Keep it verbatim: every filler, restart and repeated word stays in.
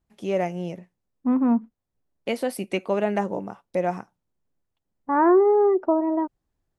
quieran ir. Ujú. Eso sí, te cobran las gomas, pero ajá. Ah, cobran la.